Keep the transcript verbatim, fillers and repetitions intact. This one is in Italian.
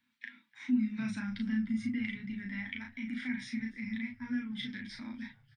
Fu invasato dal desiderio di vederla e di farsi vedere alla luce del sole.